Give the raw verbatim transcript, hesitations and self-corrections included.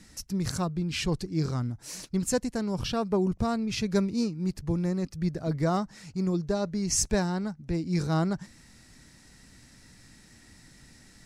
תמיכה בנשות איראן. נמצאת איתנו עכשיו באולפן מי שגם היא מתבוננת בדאגה. היא נולדה באיספהאן באיראן.